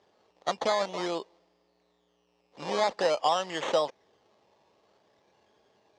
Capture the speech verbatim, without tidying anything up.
I'm telling you, you have to arm yourself.